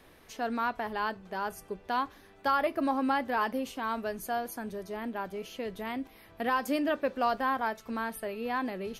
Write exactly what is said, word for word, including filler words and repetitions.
Sharma, Prahlad Das Gupta, Tariq Mohammad, Radhe Shyam Bansal, Sanjay Jain, Rajesh Jain, Rajendra Piplauda, Rajkumar Saraiya, Naresh